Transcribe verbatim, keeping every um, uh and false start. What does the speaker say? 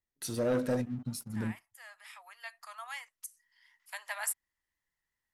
صغير تاني ممكن استخدمه. ساعات بحول لك قنوات، فانت مثلا